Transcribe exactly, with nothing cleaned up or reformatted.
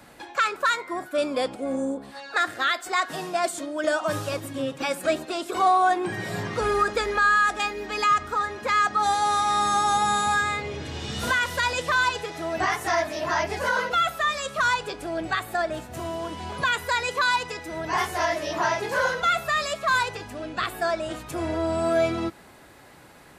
Kein Pfannkuch findet Ruh, mach Ratschlag in der Schule und jetzt geht es richtig rund. Guten Morgen, Villa Kunterbund. Was soll ich heute tun? Was soll sie heute tun? Was soll ich heute tun? Was soll ich tun? Was soll ich heute tun? Was soll sie heute tun? Was soll ich heute tun? Was soll ich tun?